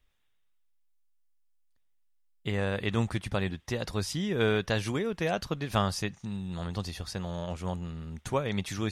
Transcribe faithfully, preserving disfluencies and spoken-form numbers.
Et, euh, et donc tu parlais de théâtre aussi. Euh, t'as joué au théâtre? Enfin, c'est en même temps t'es sur scène en, en jouant toi, mais tu joues